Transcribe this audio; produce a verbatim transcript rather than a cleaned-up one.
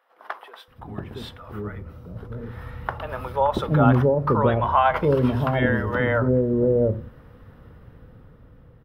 Just gorgeous stuff, right? And then we've also got curly mahogany, which is very rare.